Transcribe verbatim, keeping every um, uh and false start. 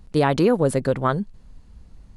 The idea was a good one.